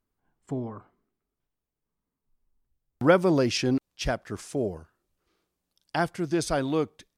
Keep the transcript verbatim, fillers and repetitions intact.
four. Revelation chapter four. After this I looked,